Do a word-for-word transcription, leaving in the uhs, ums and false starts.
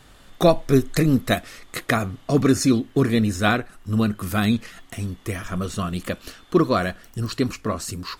COP trinta, que cabe ao Brasil organizar no ano que vem em terra amazónica. Por agora, e nos tempos próximos,